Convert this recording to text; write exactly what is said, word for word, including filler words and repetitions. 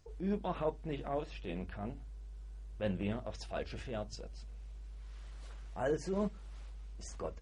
überhaupt nicht ausstehen kann, wenn wir aufs falsche Pferd setzen. Also ist Gott